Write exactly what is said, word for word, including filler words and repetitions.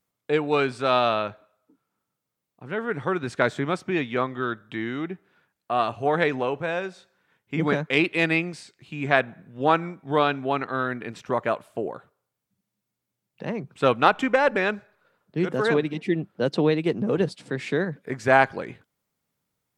it was, uh, I've never even heard of this guy, so he must be a younger dude. Uh, Jorge Lopez. He okay. went eight innings. He had one run, one earned, and struck out four. Dang. So not too bad, man. Dude, Good that's a way to get your. That's a way to get noticed for sure. Exactly.